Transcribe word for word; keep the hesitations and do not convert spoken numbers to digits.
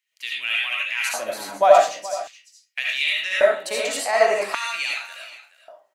did when I wanted to ask them some questions. At the end there, Tay just added a caveat, though.